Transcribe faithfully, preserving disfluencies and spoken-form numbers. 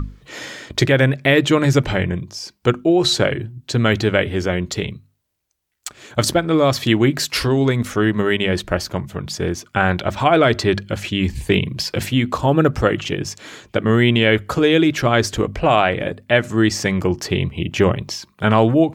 to get an edge on his opponents, but also to motivate his own team. I've spent the last few weeks trawling through Mourinho's press conferences, and I've highlighted a few themes, a few common approaches that Mourinho clearly tries to apply at every single team he joins. And I'll walk